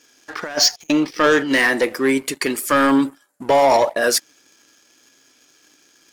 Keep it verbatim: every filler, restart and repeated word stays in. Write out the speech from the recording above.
press, King Ferdinand agreed to confirm Ball as